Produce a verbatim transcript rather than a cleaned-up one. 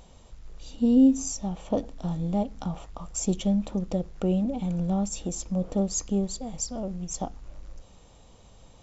he suffered A lack of oxygen to the brain and lost his motor skills as A result